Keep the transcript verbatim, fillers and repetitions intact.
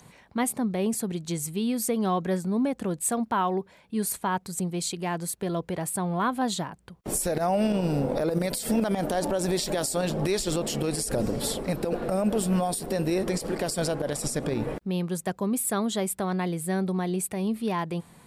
mas também sobre desvios em obras no metrô de São Paulo e os fatos investigados pela Operação Lava Jato. Serão elementos fundamentais para as investigações destes outros dois escândalos. Então, ambos, no nosso entender, têm explicações a dar a essa C P I. Membros da comissão já estão analisando uma lista enviada em